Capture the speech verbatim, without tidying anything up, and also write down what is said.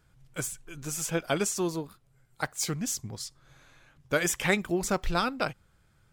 Es, das ist halt alles so, so Aktionismus. Da ist kein großer Plan da.